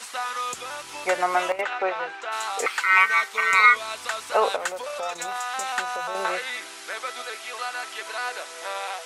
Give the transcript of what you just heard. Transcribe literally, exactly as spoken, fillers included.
Eu não mandei as coisas. Oh, olha só, não sei se fazer isso.